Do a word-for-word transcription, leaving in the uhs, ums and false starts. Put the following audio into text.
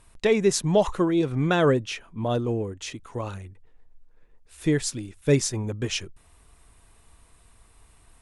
"Stay this mockery of marriage, my lord," she cried, fiercely facing the bishop.